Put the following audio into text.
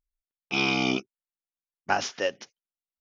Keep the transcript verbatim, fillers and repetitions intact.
Mm, busted.